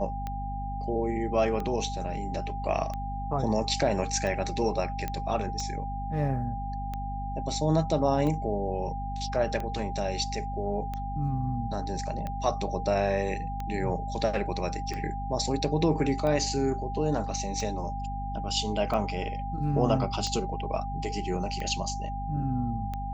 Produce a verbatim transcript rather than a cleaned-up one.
こういう場合はどうしたらいいんだとか、はい、この機械の使い方どうだっけとかあるんですよ。えー、やっぱそうなった場合にこう聞かれたことに対してこう、うん、なんていうんですかね、パッと答えるよう答えることができる、まあ、そういったことを繰り返すことでなんか先生のなんか信頼関係をなんか勝ち取ることができるような気がしますね。うんうん